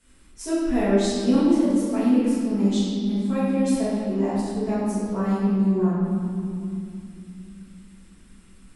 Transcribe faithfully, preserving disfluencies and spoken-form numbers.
So Parrish, the only satisfying explanation, and five years have elapsed without supplying a new one.